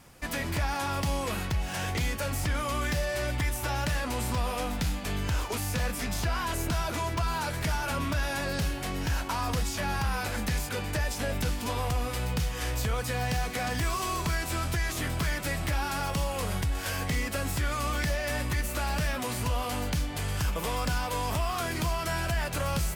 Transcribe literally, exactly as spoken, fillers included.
Каву і танцює під старе музло. У серці джаз, на губах карамель, а в очах дискотечне тепло. Тьотя, яка любить у тиші пити каву і танцює під старе музло. Вона